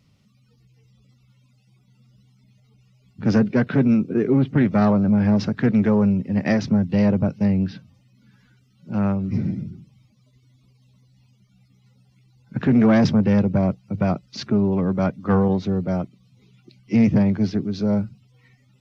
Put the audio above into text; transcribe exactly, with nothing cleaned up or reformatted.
Because I, I couldn't, it was pretty violent in my house. I couldn't go and, and ask my dad about things. Um, I couldn't go ask my dad about, about school or about girls or about anything, because it was, uh,